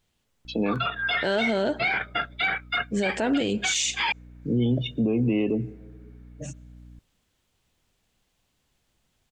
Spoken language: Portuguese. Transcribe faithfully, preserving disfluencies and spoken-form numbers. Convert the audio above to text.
né? Aham. Uhum. Exatamente. Gente, que doideira.